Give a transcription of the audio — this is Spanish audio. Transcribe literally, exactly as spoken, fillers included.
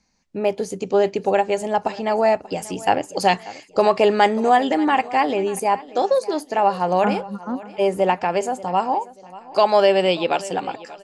meto este tipo de tipografías en la página web y así, ¿sabes? O sea, como que el manual de marca le dice a todos los trabajadores, Ajá. desde la cabeza hasta abajo, cómo debe de llevarse la marca.